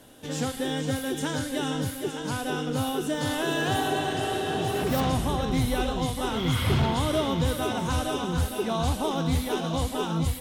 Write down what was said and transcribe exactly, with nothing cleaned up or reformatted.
شده دل تنگم حرم لازم یا هادی الامم ما رو ببر حرم یا هادی الامم